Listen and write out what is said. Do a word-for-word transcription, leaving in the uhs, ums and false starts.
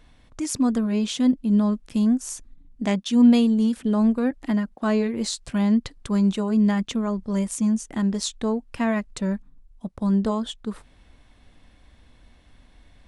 This moderation in all things, that you may live longer and acquire strength to enjoy natural blessings and bestow character upon those to